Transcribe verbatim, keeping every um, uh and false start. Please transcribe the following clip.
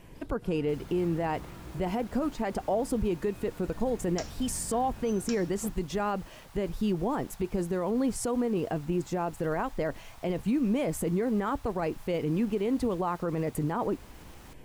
reciprocated in that the head coach had to also be a good fit for the Colts, and that he saw things here. This is the job that he wants, because there are only so many of these jobs that are out there. And if you miss and you're not the right fit and you get into a locker room and it's not what